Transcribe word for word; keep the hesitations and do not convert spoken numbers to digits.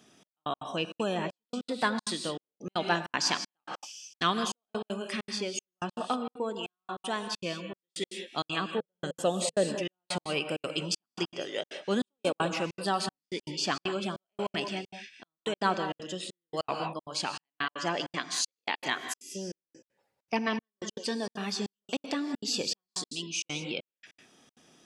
呃回馈啊，都是当时的我没有办法想到。然后那时候我也会看一些书啊，说哦，如果你要赚钱，或者是呃你要过得很丰盛，你就要成为一个有影响力的人。我那时候也完全不知道什么是影响力，我想我每天、呃、对到的人不就是我老公跟我小孩吗？我是要影响谁啊？这样子。嗯。但慢慢的就真的发现，哎，当你写下使命宣言，